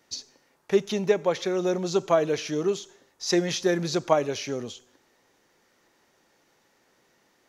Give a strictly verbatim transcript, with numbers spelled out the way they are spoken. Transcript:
Pekin'de başarılarımızı paylaşıyoruz, sevinçlerimizi paylaşıyoruz.